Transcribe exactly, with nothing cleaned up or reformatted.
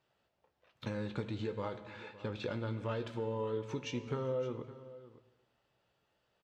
Äh, ich könnte hier aber halt, hier habe ich die anderen White Wall, Fuji Pearl,